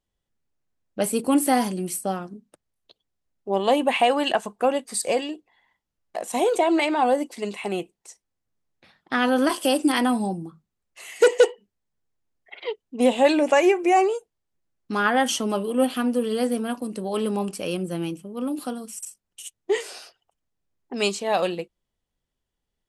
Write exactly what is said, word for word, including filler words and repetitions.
بس يكون سهل مش صعب. والله بحاول افكرك في سؤال. صحيح انت عامله ايه مع ولادك في الامتحانات؟ على الله حكايتنا انا وهما. بيحلوا طيب يعني؟ ما اعرفش، هما بيقولوا الحمد لله زي ما انا كنت بقول لمامتي ايام زمان، فبقول لهم خلاص. ماشي هقولك.